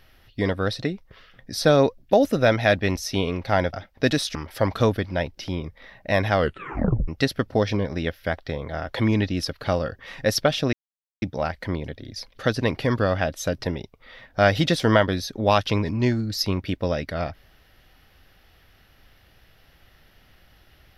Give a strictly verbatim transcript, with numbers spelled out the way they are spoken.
University. So both of them had been seeing kind of the distress from COVID nineteen and how it disproportionately affecting uh, communities of color, especially Black communities. President Kimbrough had said to me, uh, he just remembers watching the news, seeing people like uh,